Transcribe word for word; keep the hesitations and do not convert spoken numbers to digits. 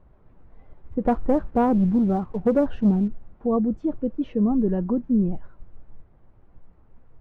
Cette artère part du boulevard Robert-Schuman pour aboutir petit chemin de la Gaudinière.